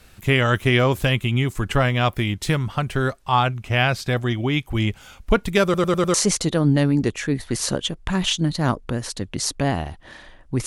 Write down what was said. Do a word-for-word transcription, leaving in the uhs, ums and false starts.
K R K O thanking you for trying out the Tim Hunter Oddcast every week. We put together... insisted on knowing the truth with such a passionate outburst of despair, with